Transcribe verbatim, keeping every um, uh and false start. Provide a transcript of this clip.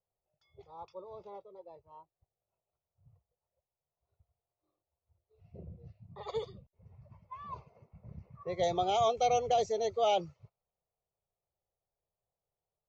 Ah, puno sa nato na guys ha. Okay, mga ontaron guys, ini kuan.